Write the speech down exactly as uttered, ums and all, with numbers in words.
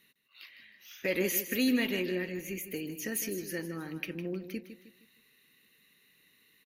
Per esprimere la resistenza si usano anche multipli